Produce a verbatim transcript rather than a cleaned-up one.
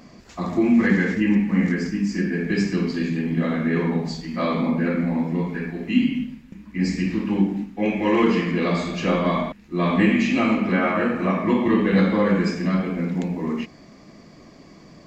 Acum pregătim o investiție de peste optzeci de milioane de euro, spital modern monoclop de copii, Institutul Oncologic de la Suceava, la medicina nucleară, la blocuri operatoare destinate pentru oncologie.